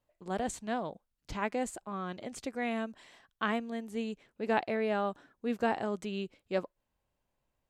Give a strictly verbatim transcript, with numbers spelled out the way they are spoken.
let us know. Tag us on Instagram. I'm Lindsay. We got Ariel. We've got L D. You have